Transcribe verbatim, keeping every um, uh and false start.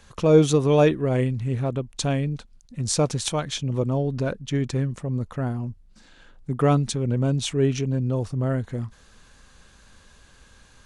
close of the late reign he had obtained, in satisfaction of an old debt due to him from the Crown, the grant of an immense region in North America.